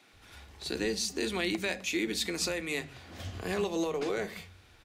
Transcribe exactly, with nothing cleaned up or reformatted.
So there's there's my evap tube. It's going to save me a, a hell of a lot of work.